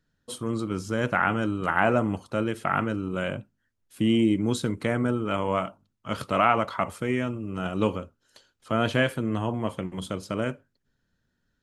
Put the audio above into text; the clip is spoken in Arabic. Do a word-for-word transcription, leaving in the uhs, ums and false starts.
ثرونز بالذات عامل عالم مختلف، عامل آه، في موسم كامل هو اخترع لك حرفيا آه، لغة. فأنا شايف إن هم في المسلسلات